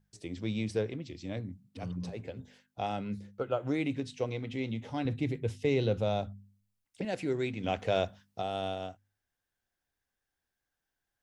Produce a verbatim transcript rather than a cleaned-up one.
listings, we use the images, you know, we have mm-hmm. them taken, um, but like really good, strong imagery, and you kind of give it the feel of a, you know, if you were reading like a, uh,